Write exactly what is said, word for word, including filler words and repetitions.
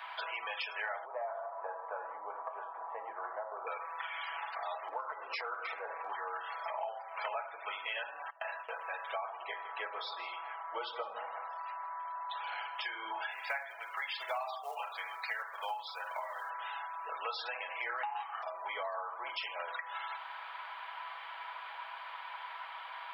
he mentioned there, I would ask that uh, you would just continue to remember the, uh, the work of the church that we are all collectively in, and uh, that God would give, give us the wisdom to effectively preach the gospel and to care for those that are listening and hearing. Uh, we are reaching a